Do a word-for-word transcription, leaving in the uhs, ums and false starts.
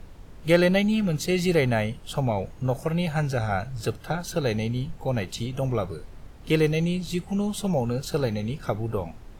गेलेनायनि मोनसे जिरायनाय समाव नखरनि हानजाहा जोबथा सोलायनायनि गनायथि दंब्लाबो गेलेनायनि जिखुनु समावनो सोलायनायनि खाबु दं।